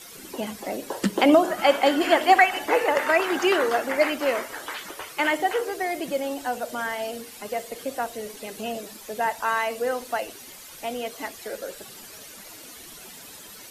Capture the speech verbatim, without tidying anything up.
Yeah, right. And most, and, and, yeah, yeah, right, right, right, we do, we really do. And I said this at the very beginning of my, I guess, the kickoff to this campaign, so that I will fight any attempt to reverse it.